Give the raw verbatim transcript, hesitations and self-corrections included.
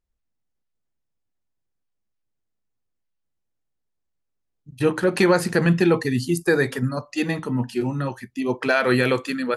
Yo creo que básicamente lo que dijiste de que no tienen como que un objetivo claro, ya lo tienen